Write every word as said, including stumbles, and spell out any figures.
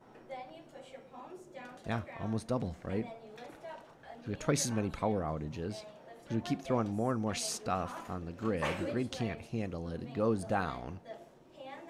Then you push your palms down to yeah, the ground, almost double, right? And then you lift up so we have twice as many power outages. Because we keep throwing more and more stuff on the grid. The grid can't handle it. It goes down.